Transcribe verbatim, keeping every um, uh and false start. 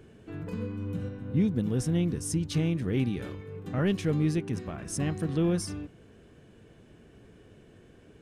You've been listening to Sea Change Radio. Our intro music is by Sanford Lewis.